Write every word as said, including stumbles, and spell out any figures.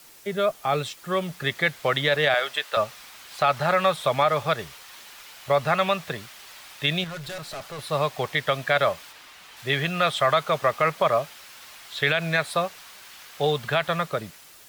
ର ଆଲଷ୍ଟ୍ରୋମ୍ କ୍ରିକେଟ୍ ପଡ଼ିଆରେ ଆୟୋଜିତ ସାଧାରଣ ସମାରୋହରେ ପ୍ରଧାନମନ୍ତ୍ରୀ ତିନି ହଜାର ସାତଶହ କୋଟି ଟଙ୍କାର ବିଭିନ୍ନ ସଡ଼କ ପ୍ରକଳ୍ପର ଶିଳାନ୍ୟାସ ଓ ଉଦ୍ଘାଟନ କରିବେ।